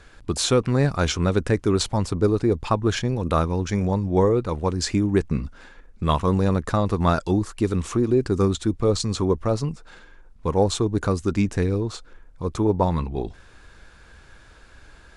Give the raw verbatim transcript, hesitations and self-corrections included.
but certainly I shall never take the responsibility of publishing or divulging one word of what is here written, not only on account of my oath given freely to those two persons who were present, but also because the details are too abominable.